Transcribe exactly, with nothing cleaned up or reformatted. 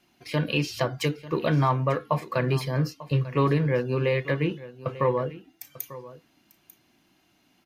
Action is subject to a number of conditions, including regulatory approval.